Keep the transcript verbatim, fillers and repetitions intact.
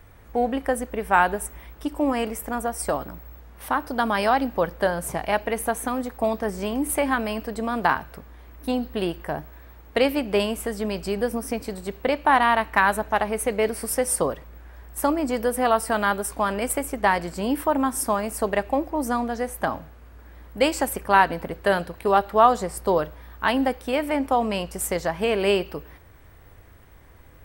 públicas e privadas que com eles transacionam. Fato da maior importância é a prestação de contas de encerramento de mandato, que implica previdências de medidas no sentido de preparar a casa para receber o sucessor. São medidas relacionadas com a necessidade de informações sobre a conclusão da gestão. Deixa-se claro, entretanto, que o atual gestor, ainda que eventualmente seja reeleito,